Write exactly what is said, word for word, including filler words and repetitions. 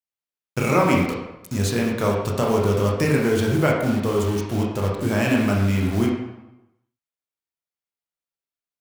Ravinto ja sen kautta tavoiteltava terveys ja hyväkuntoisuus puhuttavat yhä enemmän niin huippu